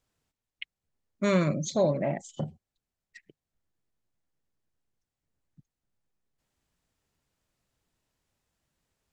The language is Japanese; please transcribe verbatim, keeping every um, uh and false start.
うん、そうね。